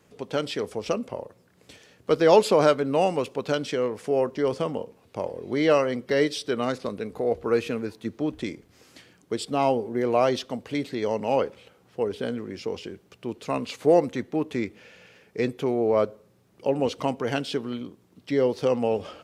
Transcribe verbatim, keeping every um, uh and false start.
potential for sun power. But they also have enormous potential for geothermal power. We are engaged in Iceland in cooperation with Djibouti, which now relies completely on oil for its energy resources, to transform Djibouti into uh, almost comprehensive geothermal